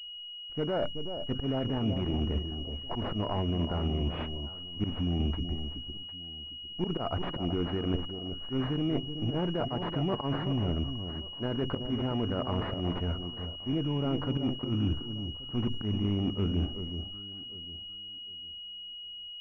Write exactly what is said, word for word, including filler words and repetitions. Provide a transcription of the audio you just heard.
Ya da tepelerden birinde kurşunu alnından yemiş, dediğin gibi. Burada açtım gözlerimi, gözlerimi nerede açtığımı ansamıyorum, nerede kapayacağımı da ansamayacağım. Beni doğuran kadın ölü, çocuk belleğim ölü.